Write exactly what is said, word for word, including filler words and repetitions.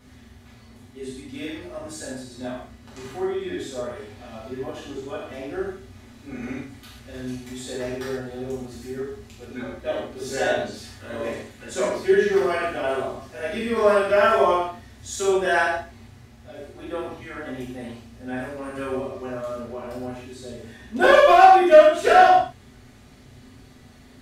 is begin on the senses. Now, before you do, sorry, uh, the emotion was what? Anger? Mm-hmm. And you said anger and the other one was fear? But no, no, the sadness. Okay. So here's your line of dialogue. And I give you a line of dialogue so that uh, we don't hear anything. And I don't want to know what went on or what I want you to say. No, Bobby, don't jump!